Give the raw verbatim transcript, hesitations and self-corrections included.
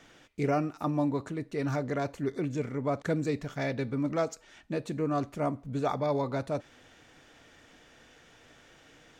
ኢራን ኣብ መንጎ ክልቲአን ሃገራት ልዑል ዝርባት ከም ዘይተኻየደ ብምግላጽ ነቲ ዶናልድ ትራምፕ ብዛዕባ ዋጋታት